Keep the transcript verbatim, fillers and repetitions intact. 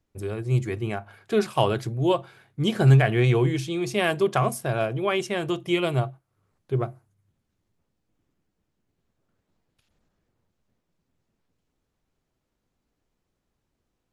择进行决定啊，这个是好的。只不过你可能感觉犹豫，是因为现在都涨起来了，你万一现在都跌了呢，对吧？